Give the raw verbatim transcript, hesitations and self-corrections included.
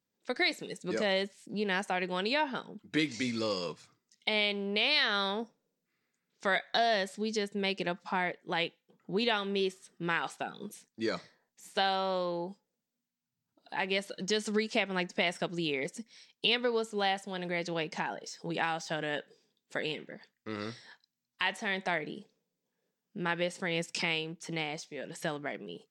for Christmas because, yep. you know, I started going to your home. Big B love. And now, for us, we just make it a part, like, we don't miss milestones. Yeah. So, I guess, just recapping, like, the past couple of years. Amber was the last one to graduate college. We all showed up for Amber. Mm-hmm. I turned thirty. My best friends came to Nashville to celebrate me.